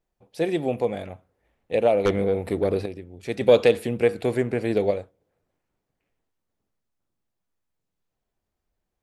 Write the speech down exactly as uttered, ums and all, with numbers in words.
Serie T V un po' meno. È raro che, mi, che guardo serie T V. Cioè, tipo a te il film pre- tuo film preferito qual è?